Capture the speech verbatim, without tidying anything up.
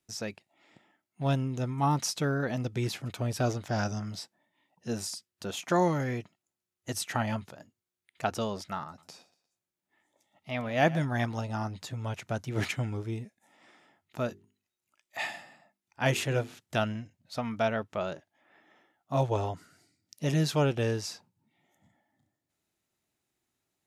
It's like when the monster and the beast from twenty thousand Fathoms is destroyed, it's triumphant. Godzilla's not. Anyway, I've been rambling on too much about the original movie, but I should have done something better, but oh well. It is what it is.